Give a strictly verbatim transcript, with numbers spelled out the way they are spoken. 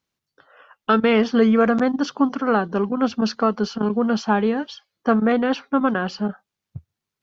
A més, l'alliberament descontrolat d'algunes mascotes en algunes àrees també n'és una amenaça.